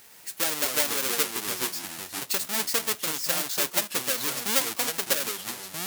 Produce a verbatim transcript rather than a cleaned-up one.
explain that one little bit because it's, it just makes everything sound so complicated. It's not complicated.